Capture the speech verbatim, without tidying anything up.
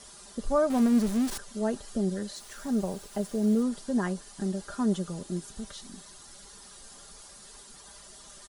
The poor woman's weak white fingers trembled as they moved the knife under conjugal inspection.